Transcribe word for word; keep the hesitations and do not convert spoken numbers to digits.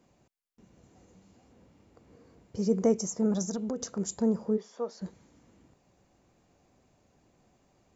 передайте своим разработчикам что они хуесосы